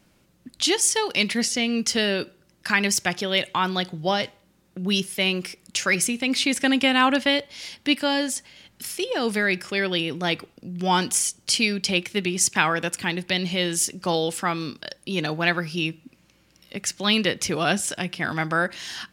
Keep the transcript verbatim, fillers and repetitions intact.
Just so interesting to kind of speculate on like what we think Tracy thinks she's going to get out of it, because Theo very clearly like wants to take the beast power. That's kind of been his goal from, you know, whenever he explained it to us. I can't remember.